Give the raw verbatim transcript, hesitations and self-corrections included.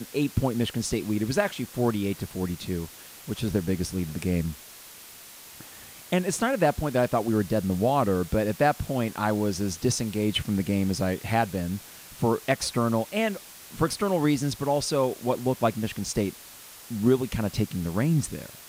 an eight-point Michigan State lead. It was actually forty-eight to forty-two, which is their biggest lead of the game. And it's not at that point that I thought we were dead in the water, but at that point I was as disengaged from the game as I had been for external and for external reasons, but also what looked like Michigan State really kind of taking the reins there.